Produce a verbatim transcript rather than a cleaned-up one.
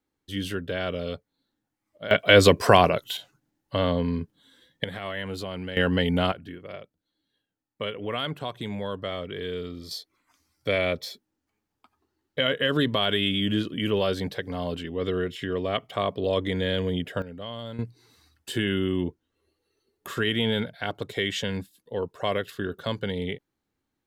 user data as a product, um, and how Amazon may or may not do that. But what I'm talking more about is that everybody utilizing technology, whether it's your laptop logging in when you turn it on, to creating an application or product for your company,